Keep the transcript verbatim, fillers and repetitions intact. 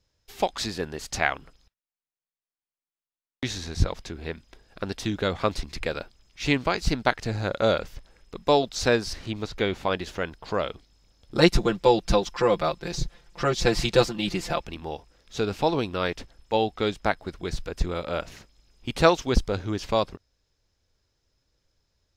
"Foxes in this town." She introduces herself to him, and the two go hunting together. She invites him back to her Earth, but Bold says he must go find his friend Crow. Later, when Bold tells Crow about this, Crow says he doesn't need his help anymore, so the following night, Bold goes back with Whisper to her Earth. He tells Whisper who his father is.